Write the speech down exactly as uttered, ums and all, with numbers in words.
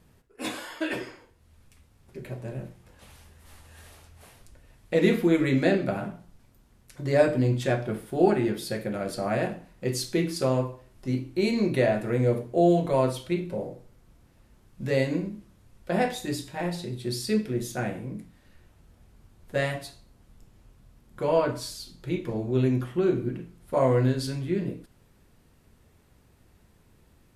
You cut that out. And if we remember the opening chapter forty of Second Isaiah, it speaks of the ingathering of all God's people. Then perhaps this passage is simply saying that God's people will include foreigners and eunuchs.